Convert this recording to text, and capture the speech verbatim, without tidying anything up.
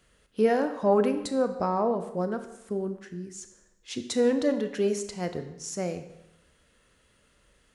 Here, holding to a bough of one of the thorn trees, she turned and addressed Haddon, saying,